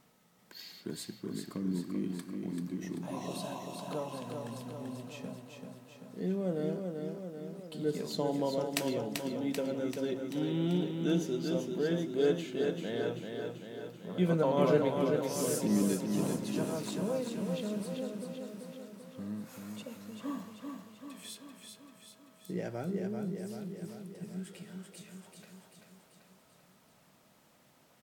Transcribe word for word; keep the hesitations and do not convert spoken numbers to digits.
Je sais pas, mais quand le Maurice, on est deux jours. Et voilà, let's song mama clear. This is some pretty good shit, man. Even the manger make good. Yaval, yaval, yaval, yaval, yaval.